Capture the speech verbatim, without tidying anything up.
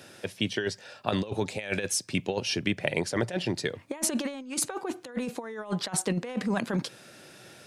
features on local candidates people should be paying some attention to. Yeah, so Gideon, you spoke with thirty-four-year-old Justin Bibb, who went from